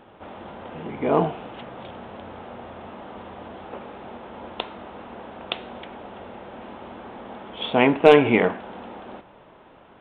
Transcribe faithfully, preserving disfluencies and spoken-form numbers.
There you go. Same thing here.